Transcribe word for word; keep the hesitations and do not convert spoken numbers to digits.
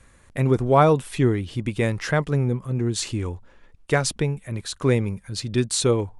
And with wild fury he began trampling them under his heel, gasping and exclaiming as he did so,